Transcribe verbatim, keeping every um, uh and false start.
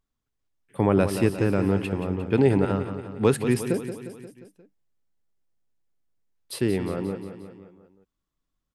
Como a las siete de la noche, mano. Yo no dije nada. ¿Vos escribiste? Sí, mano.